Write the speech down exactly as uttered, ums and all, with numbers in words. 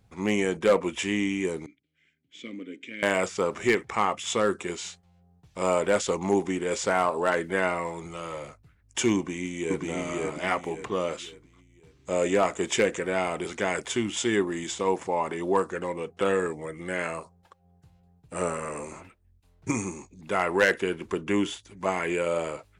me and Double G and some of the cast of Hip Hop Circus. Uh, that's a movie that's out right now on uh, Tubi and, uh, and Apple and, Plus. Uh, y'all can check it out. It's got two series so far. They're working on the third one now. Uh, directed and produced by uh,